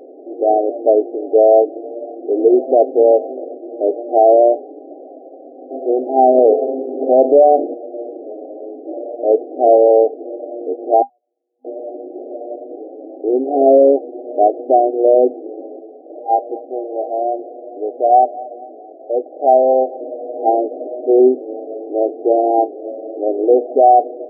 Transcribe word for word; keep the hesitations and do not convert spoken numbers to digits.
Down is facing dog. Release that breath. Exhale. Inhale. Cobra. Exhale. Retract. Inhale. Back down leg. After swing your hands. Look up. Exhale. Hands to feet. Neck down. Then lift up.